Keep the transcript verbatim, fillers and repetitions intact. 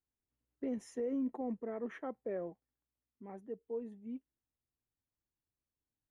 Pensei em comprar o chapéu, mas depois vi